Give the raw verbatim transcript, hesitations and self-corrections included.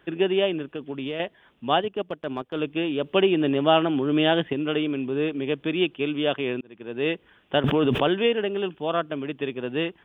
நிர்கதியாய் நிற்கக்கூடிய பாதிக்கப்பட்ட மக்களுக்கு எப்படி இந்த நிவாரணம் முழுமையாக சென்றடையும் என்பது மிகப்பெரிய கேள்வியாக எழுந்திருக்கிறது. தற்பொழுது பல்வேறு இடங்களில் போராட்டம் வெடித்திருக்கிறது.